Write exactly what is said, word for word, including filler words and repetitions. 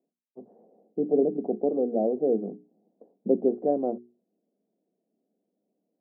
Y pues él me explicó por los lados eso, de que es que además